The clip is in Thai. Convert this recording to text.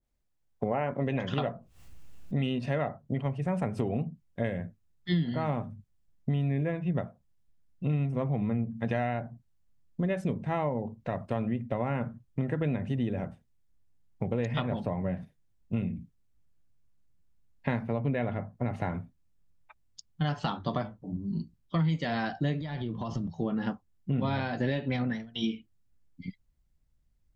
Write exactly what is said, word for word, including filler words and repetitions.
ผมว่ามันเป็นหนังที่แบบครับมีใช้แบบมีความคิดสร้างสรรค์สูงเออก็อืมอืมมีเนื้อเรื่องที่แบบอืมสำหรับผมมันอาจจะไม่ได้สนุกเท่ากับจอห์นวิกแต่ว่ามันก็เป็นหนังที่ดีแหละครับผมก็เลยให้อันดับสองไปครับผมอืมฮะสำหรับคุณแดนล่ะครับอันดับสามอันดับสามต่อไปผมค่อนข้างที่จะเลือกยากอยู่พอสมควรนะครับว่าอืมครับจะเลือกแนวไหนมาดี